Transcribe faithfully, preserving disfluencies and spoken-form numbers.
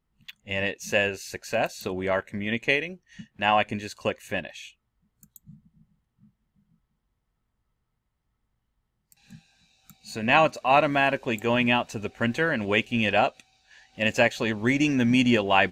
and it says success, so we are communicating. Now I can just click finish. So now it's automatically going out to the printer and waking it up, and it's actually reading the media library